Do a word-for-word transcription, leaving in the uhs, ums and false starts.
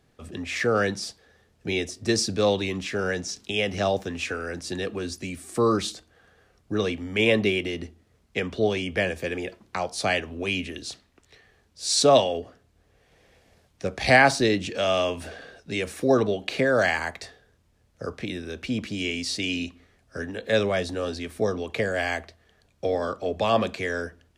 of insurance. I mean, it's disability insurance and health insurance, and it was the first really mandated employee benefit, I mean, outside of wages. So the passage of the Affordable Care Act, or P, the P P A C, or otherwise known as the Affordable Care Act, or Obamacare,